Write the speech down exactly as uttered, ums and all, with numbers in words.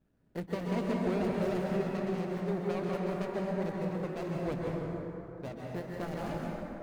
Esto no se puede hacer buscar una cosa como por ejemplo tocar impuestos. Se aceptará